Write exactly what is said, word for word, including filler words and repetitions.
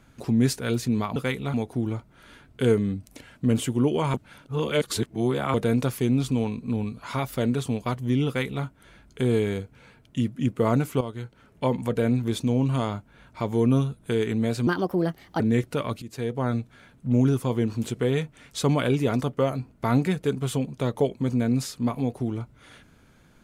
kunne miste alle sine marmregler og kugler. Øhm, men psykologer har været, hvordan der findes nogle, nogle, har fandtes nogle ret vilde regler øh, i, i børneflokke, om hvordan, hvis nogen har, har vundet øh, en masse marmorkugler og nægter at give taberen mulighed for at vinde dem tilbage, så må alle de andre børn banke den person, der går med den andens marmorkugler.